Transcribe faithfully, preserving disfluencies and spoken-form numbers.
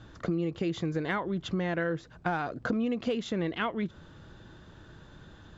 communications and outreach matters, uh, communication and outreach